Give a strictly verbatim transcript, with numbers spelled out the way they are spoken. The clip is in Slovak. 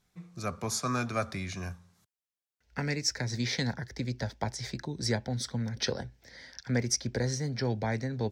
za posledné dva týždne. Americká zvýšená aktivita v Pacifiku s Japonskom na čele. Americký prezident Joe Biden bol